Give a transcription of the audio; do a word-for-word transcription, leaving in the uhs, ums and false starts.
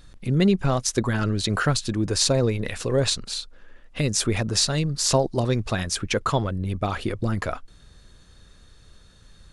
In many parts the ground was encrusted with a saline efflorescence. Hence we had the same salt-loving plants which are common near Bahia Blanca.